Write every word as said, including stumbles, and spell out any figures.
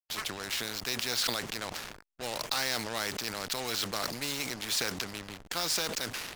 situations. They just like, you know, well, I am right. You know, it's always about me. And you said the me, me concept. And